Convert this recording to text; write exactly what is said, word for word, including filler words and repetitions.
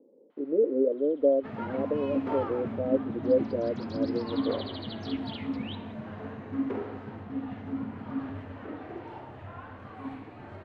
Immediately, a little dog inhabiting that chamber replied to the great dog inhabiting the forest.